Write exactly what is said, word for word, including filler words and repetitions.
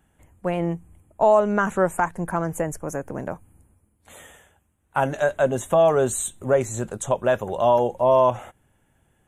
when all matter of fact and common sense goes out the window. And, uh, and as far as races at the top level, are, are